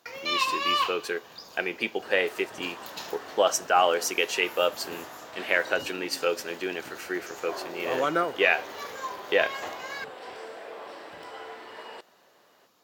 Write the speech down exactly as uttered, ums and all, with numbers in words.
used to. These folks are, I mean, people pay fifty or plus dollars to get shape-ups and, and haircuts from these folks, and they're doing it for free for folks who need it. Oh, I know. Yeah. Yeah.